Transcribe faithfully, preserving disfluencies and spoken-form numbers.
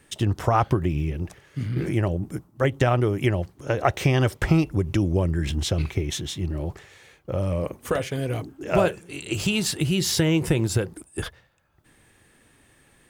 in property and, mm-hmm. you know, right down to, you know, a, a can of paint would do wonders in some cases, you know. Uh, Freshen it up. Uh, but he's he's saying things that